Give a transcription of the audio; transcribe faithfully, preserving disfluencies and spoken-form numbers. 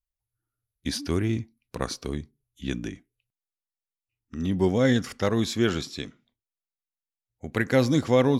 Истории простой еды. Не бывает второй свежести. У приказных ворот